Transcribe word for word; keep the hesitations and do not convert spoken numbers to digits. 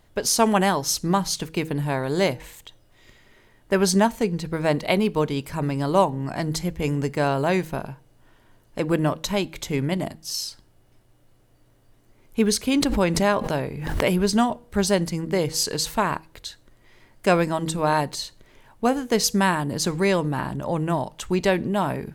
but someone else must have given her a lift. There was nothing to prevent anybody coming along and tipping the girl over. It would not take two minutes. He was keen to point out, though, that he was not presenting this as fact, going on to add, "Whether this man is a real man or not, we don't know,